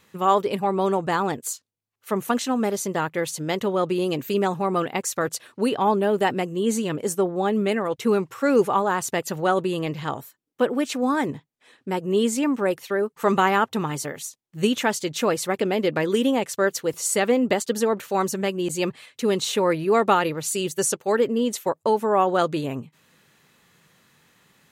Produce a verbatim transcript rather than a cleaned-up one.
involved in hormonal balance. From functional medicine doctors to mental well-being and female hormone experts, we all know that magnesium is the one mineral to improve all aspects of well-being and health. But which one? Magnesium Breakthrough from Bioptimizers, the trusted choice recommended by leading experts with seven best-absorbed forms of magnesium to ensure your body receives the support it needs for overall well-being.